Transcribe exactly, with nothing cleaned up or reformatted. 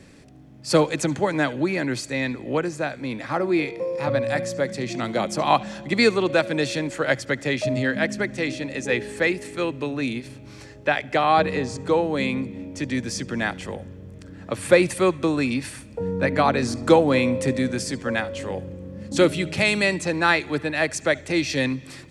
So it's important that we understand, what does that mean? How do we have an expectation on God? So I'll give you a little definition for expectation here. Expectation is a faith-filled belief that God is going to do the supernatural. A faith-filled belief that God is going to do the supernatural. So if you came in tonight with an expectation